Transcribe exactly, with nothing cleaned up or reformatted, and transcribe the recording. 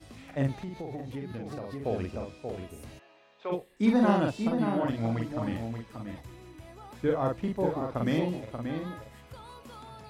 and people who give themselves fully, fully. So even on a Sunday morning when we come in, when we come in, there are people who come in, come in.